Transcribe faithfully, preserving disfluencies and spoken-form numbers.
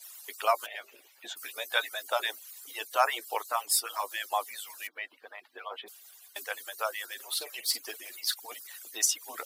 reclame de suplimente alimentare, e tare important să avem avizul unui medic înainte de la suplimente alimentare. Ele nu sunt lipsite de riscuri. Desigur,